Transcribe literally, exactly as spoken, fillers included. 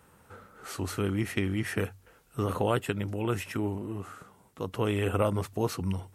su sve više i više zahvaćeni bolešću, a to je radno sposobno